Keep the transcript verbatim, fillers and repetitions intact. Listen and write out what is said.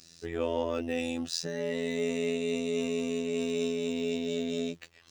for your name's sake.